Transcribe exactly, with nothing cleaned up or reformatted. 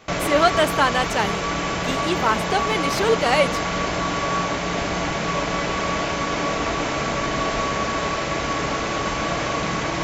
सेहो दस्ताना चाही। की ई वास्तवमे निःशुल्क अछि?